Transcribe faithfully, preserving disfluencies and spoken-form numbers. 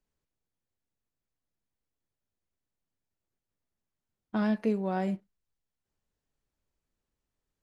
Ah, qué guay.